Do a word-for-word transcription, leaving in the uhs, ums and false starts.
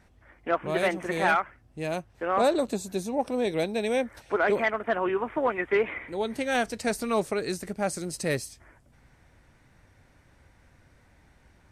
You know, from right, the vent okay. to the car. Yeah. You know? Well, look, this, this is working away grand anyway. But I no, can't understand how you have a phone, you see. The one thing I have to test now for it is the capacitance test.